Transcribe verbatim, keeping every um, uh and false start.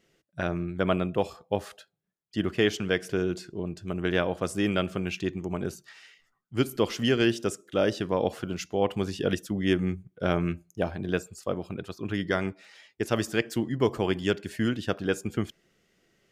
ähm, wenn man dann doch oft die Location wechselt und man will ja auch was sehen dann von den Städten, wo man ist, wird es doch schwierig. Das Gleiche war auch für den Sport, muss ich ehrlich zugeben, ähm, ja, in den letzten zwei Wochen etwas untergegangen. Jetzt habe ich es direkt so überkorrigiert gefühlt. Ich habe die letzten fünf